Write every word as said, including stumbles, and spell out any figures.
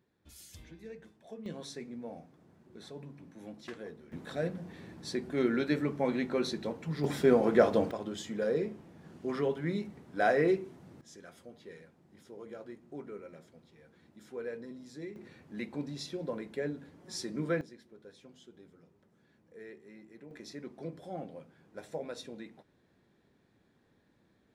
Je dirais que le premier enseignement que sans doute nous pouvons tirer de l'Ukraine, c'est que le développement agricole s'étant toujours fait en regardant par-dessus la haie, aujourd'hui, la haie, c'est la frontière. Il faut regarder au-delà de la frontière. Il faut aller analyser les conditions dans lesquelles ces nouvelles exploitations se développent. Et, et, et donc essayer de comprendre la formation des coûts.